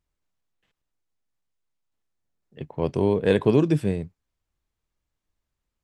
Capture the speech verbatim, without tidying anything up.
اكوادور، الاكوادور دي فين؟